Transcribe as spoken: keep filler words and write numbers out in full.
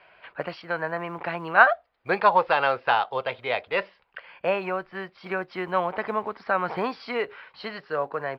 私の斜め向かいには文化放送アナウンサー太田秀明です。えー、腰痛治療中の大竹誠さんも先週手術を行い